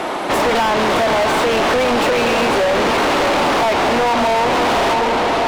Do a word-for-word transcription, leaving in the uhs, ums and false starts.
and then I see green trees and like normal